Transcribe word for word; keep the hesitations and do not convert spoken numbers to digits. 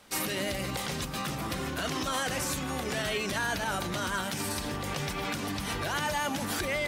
Amar es una y nada más. A la mujer